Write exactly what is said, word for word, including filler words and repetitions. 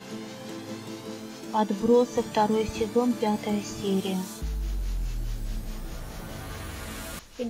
Отбросы, второй сезон, пятая серия.